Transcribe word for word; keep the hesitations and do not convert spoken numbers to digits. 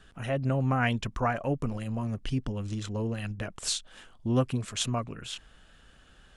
I had no mind to pry openly among the people of these lowland depths, looking for smugglers.